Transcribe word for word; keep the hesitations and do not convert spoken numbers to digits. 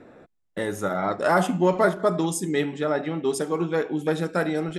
Exato. Eu acho boa para doce mesmo, geladinho doce. Agora, os, ve- os vegetarianos